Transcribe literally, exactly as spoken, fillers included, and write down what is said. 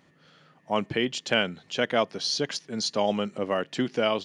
On page ten, check out the sixth installment of our two thousand